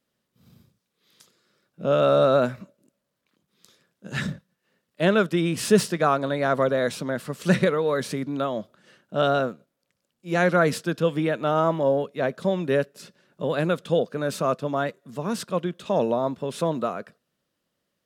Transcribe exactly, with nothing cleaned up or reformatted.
Uh, en av de siste gangene jeg var der, som er for flere år siden nå, uh, jeg reiste til Vietnam, og jeg kom dit, og en av tolkene sa til meg, hva skal du tale om på søndag?